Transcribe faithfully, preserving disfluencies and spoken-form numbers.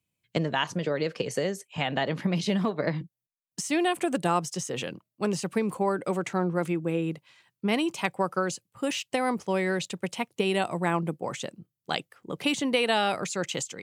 In the vast majority of cases, hand that information over. Soon after the Dobbs decision, when the Supreme Court overturned Roe v. Wade, many tech workers pushed their employers to protect data around abortion, like location data or search history.